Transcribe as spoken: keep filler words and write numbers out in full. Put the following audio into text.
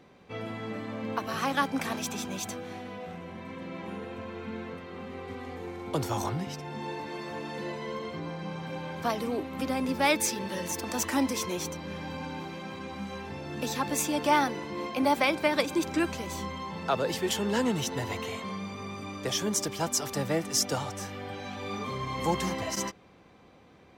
Aber heiraten kann ich dich nicht. Und warum nicht? Weil du wieder in die Welt ziehen willst. Und das könnte ich nicht. Ich habe es hier gern. In der Welt wäre ich nicht glücklich. Aber ich will schon lange nicht mehr weggehen. Der schönste Platz auf der Welt ist dort, wo du bist.